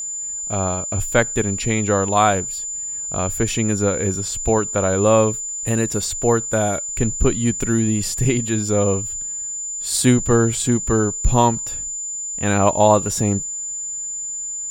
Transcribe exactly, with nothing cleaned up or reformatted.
uh, affected and changed our lives. Uh, fishing is a is a sport that I love, and it's a sport that can put you through these stages of super, super pumped and all at the same time.